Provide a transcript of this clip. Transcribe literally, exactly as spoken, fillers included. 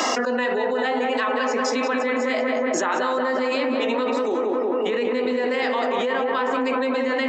करना है वो बोला है, लेकिन आपका साठ परसेंट से ज्यादा होना चाहिए मिनिमम स्कोर, ये देखने मिल जाता है। और ईयर ऑफ पासिंग देखने मिल जाता है,